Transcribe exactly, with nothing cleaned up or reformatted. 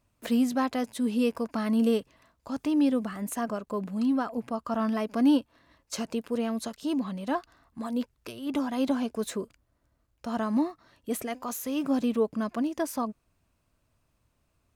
फ्रिजबाट चुहिएको पानीले कतै मेरो भान्साघरको भुइँ वा उपकरणलाई पनि क्षति पुऱ्याउँछ कि भनेर म निकै डराइरहेको छु, तर म यसलाई कसै गरी रोक्न पनि त सक्